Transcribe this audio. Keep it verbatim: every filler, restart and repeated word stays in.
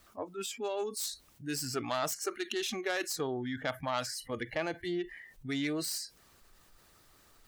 of those floats. This is a masks application guide. So you have masks for the canopy. We use